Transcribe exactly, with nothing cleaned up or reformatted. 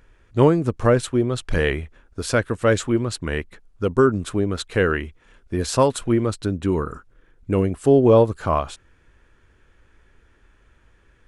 Knowing the price we must pay, the sacrifice we must make, the burdens we must carry, the assaults we must endure, knowing full well the cost.